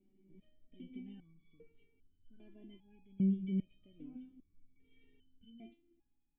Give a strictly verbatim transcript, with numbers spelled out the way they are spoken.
Sentimi însuți, fără a avea nevoie de nimic din exterior. Prin